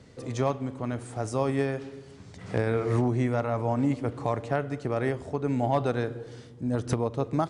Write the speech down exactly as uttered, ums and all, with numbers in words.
ایجاد میکنه فضای روحی و روانی و کارکردی که برای خود ماها داره این ارتباطات